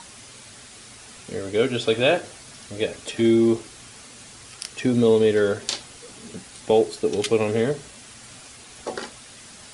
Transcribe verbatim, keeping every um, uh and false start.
There we go, just like that. We got two two millimeter bolts that we'll put on here.